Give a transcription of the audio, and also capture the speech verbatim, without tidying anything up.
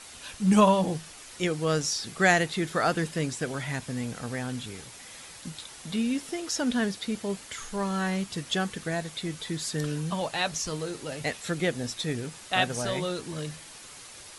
No, it was gratitude for other things that were happening around you. Do you think sometimes people try to jump to gratitude too soon? Oh, absolutely. And forgiveness, too, by the way. Absolutely.